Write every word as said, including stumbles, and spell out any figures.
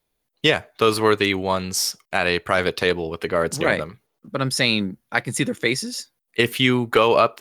Yeah, those were the ones at a private table with the guards near right. them. But I'm saying I can see their faces? If you go up